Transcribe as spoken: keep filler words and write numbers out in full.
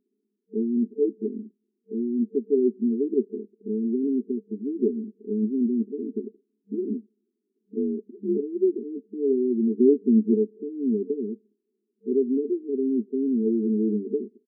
and coaching, and situational leadership, and running effective meetings, and handling conflict. Yeah. Uh, creative actual organizations that are trying their best, but have never had any training other than reading a book.